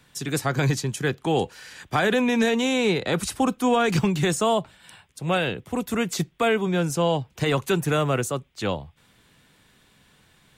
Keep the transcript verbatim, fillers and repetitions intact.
리그 사 강에 진출했고 바이에른 뮌헨이 에프씨 포르투와의 경기에서 정말 포르투를 짓밟으면서 대역전 드라마를 썼죠.